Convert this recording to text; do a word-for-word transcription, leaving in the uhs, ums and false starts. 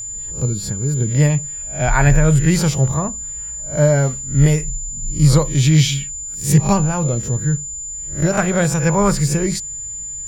pas de services, de biens euh, à l'intérieur du pays, ça je comprends. Euh, mais ils ont, j'ai, j'ai, c'est pas loud dans le trucker. Là, t'arrives à un certain point parce que c'est eux qui